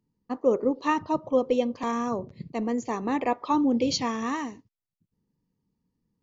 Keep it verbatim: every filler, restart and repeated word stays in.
อัปโหลดรูปภาพครอบครัวไปยังคลาวด์ แต่มันสามารถรับข้อมูลได้ช้า